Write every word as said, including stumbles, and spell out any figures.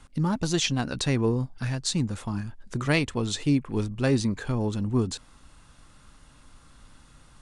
In my position at the table, I had seen the fire. The grate was heaped with blazing coals and wood.